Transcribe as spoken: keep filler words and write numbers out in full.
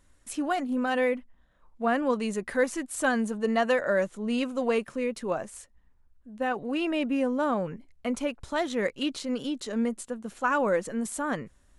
As he went, he muttered, "When will these accursed sons of the nether earth leave the way clear to us, that we may be alone, and take pleasure each in each amidst of the flowers and the sun?"